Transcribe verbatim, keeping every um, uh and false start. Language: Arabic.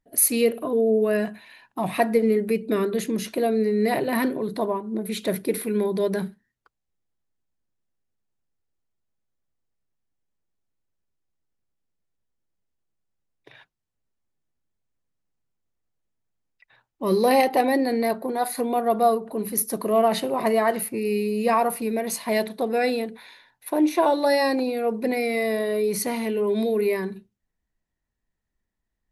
أسير أو أو حد من البيت ما عندوش مشكلة من النقلة هنقول طبعا، مفيش تفكير في الموضوع ده. والله أتمنى إن يكون آخر مرة بقى، ويكون في استقرار عشان الواحد يعرف يعرف يمارس حياته طبيعيا. فإن شاء الله يعني ربنا يسهل الأمور يعني.